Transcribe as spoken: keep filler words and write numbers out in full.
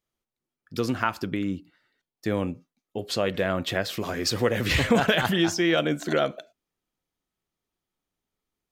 It doesn't have to be doing upside down chest flies or whatever you, whatever you see on Instagram.